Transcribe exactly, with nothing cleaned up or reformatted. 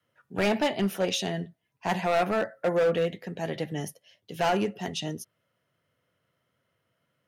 Rampant inflation had however eroded competitiveness, devalued pensions,